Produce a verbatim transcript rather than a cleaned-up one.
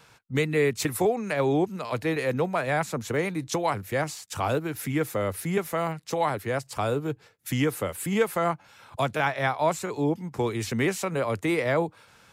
Men øh, telefonen er åben, og det er, nummeret er som sædvanligt tooghalvfjerds tredive fireogfyrre fireogfyrre, tooghalvfjerds tredive fireogfyrre fireogfyrre, og der er også åben på sms'erne, og det er jo